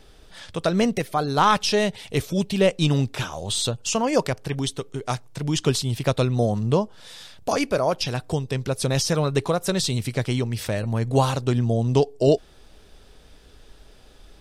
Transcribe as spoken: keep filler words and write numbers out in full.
totalmente fallace e futile in un caos. Sono io che attribuisco, attribuisco il significato al mondo. Poi però c'è la contemplazione. Essere una decorazione significa che io mi fermo e guardo il mondo o